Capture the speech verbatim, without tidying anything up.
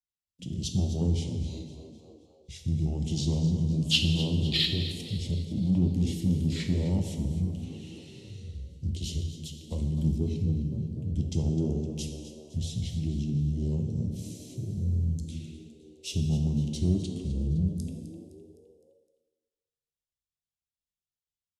Der ist mal reicher. Ich wurde heute sagen, emotional erschöpft. Ich habe unglaublich viel geschlafen. Und das hat einige Wochen gedauert, bis ich wieder so mehr auf, ähm, zur Normalität kam.